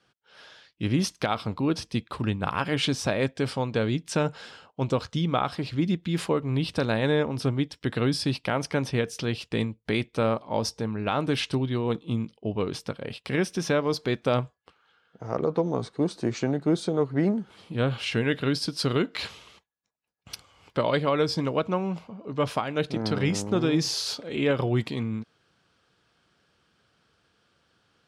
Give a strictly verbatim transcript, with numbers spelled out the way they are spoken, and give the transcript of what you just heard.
Ihr wisst, gar und gut, die kulinarische Seite von der Vizza, und auch die mache ich wie die Bierfolgen nicht alleine, und somit begrüße ich ganz, ganz herzlich den Peter aus dem Landesstudio in Oberösterreich. Grüß dich, servus Peter. Hallo Thomas, grüß dich, schöne Grüße nach Wien. Ja, schöne Grüße zurück. Bei euch alles in Ordnung? Überfallen euch die mhm. Touristen oder ist eher ruhig in...